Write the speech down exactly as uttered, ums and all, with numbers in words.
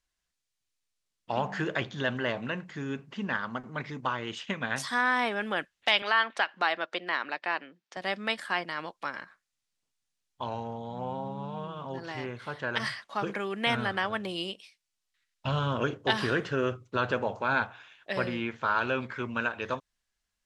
อ๋อคือไอ้แหลมๆนั่นคือที่หนามมันมันคือใบใช่ไหมใช่มันเหมือนแปลงร่างจากใบมาเป็นหนามละกันจะได้ไม่คายน้ำออกมาอ๋ออืมโอเคนั่นแหละอ่ะเข้าใจแล้วความเฮ้ยรู้แน่อ่านแล้วนะวันนี้อ่าเฮ้ยโออ่ะเคเฮ้ยเธอเราจะบอกว่าเอพอดีอฟ้าเริ่มครึ้มมาแล้วเดี๋ยวต้อง